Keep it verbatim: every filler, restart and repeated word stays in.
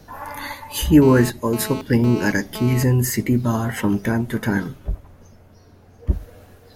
He was also playing at a Quezon City bar from time to time.